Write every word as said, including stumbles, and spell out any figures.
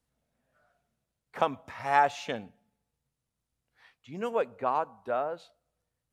Compassion. Do you know what God does?